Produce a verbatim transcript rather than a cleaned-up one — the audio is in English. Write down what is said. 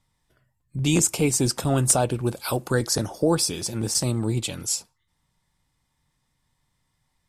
These cases coincided with outbreaks in horses in the same regions.